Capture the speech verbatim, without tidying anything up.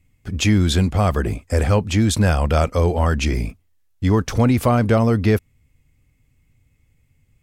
Jews in Poverty at help jews now dot org. Your twenty-five dollars gift